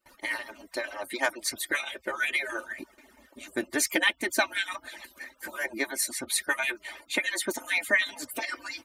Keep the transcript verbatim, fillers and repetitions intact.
And uh, if you haven't subscribed already, or you've been disconnected somehow, go ahead and give us a subscribe. Share this with all your friends and family.